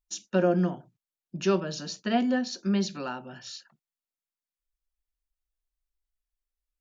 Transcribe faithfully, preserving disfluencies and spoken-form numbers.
però no, joves estrelles més blaves.